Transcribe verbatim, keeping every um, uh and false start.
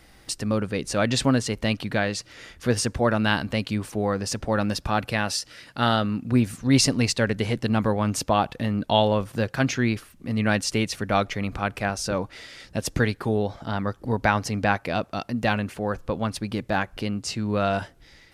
to motivate. So I just want to say thank you guys for the support on that, and thank you for the support on this podcast. Um, we've recently started to hit the number one spot in all of the country in the United States for dog training podcasts. So that's pretty cool. Um, we're, we're bouncing back up, uh, down and forth, but once we get back into uh,